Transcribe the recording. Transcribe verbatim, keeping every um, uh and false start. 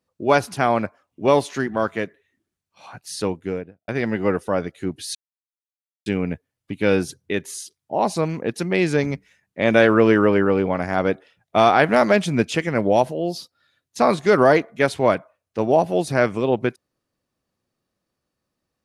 West Town, Wells Street Market. Oh, it's so good. I think I'm going to go to Fry the Coop soon because it's awesome. It's amazing. And I really, really, really want to have it. Uh, I've not mentioned the chicken and waffles. Sounds good, right? Guess what? The waffles have little bits